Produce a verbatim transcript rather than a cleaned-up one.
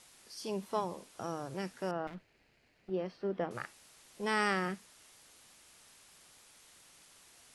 信奉呃那个耶稣的嘛。那